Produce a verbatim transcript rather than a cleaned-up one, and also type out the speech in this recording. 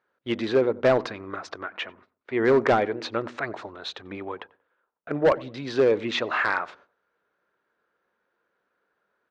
Ye deserve a belting, Master Matcham, for your ill guidance and unthankfulness to meward, and what ye deserve ye shall have.